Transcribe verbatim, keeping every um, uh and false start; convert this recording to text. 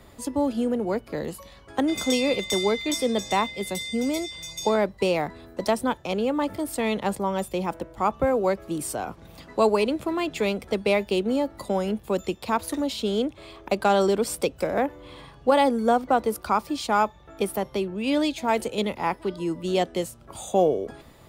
Possible human workers. Unclear if the workers in the back is a human or a bear, but that's not any of my concern as long as they have the proper work visa. While waiting for my drink, the bear gave me a coin for the capsule machine. I got a little sticker. What I love about this coffee shop is that they really try to interact with you via this hole.